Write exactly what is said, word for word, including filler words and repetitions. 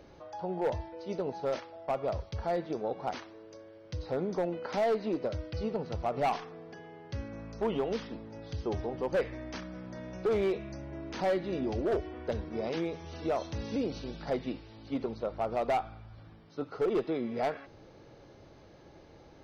通过机动车发票开具模块成功开具的机动车发票不允许手动作废。对于开具有误等原因需要另行开具机动车发票的，是可以对原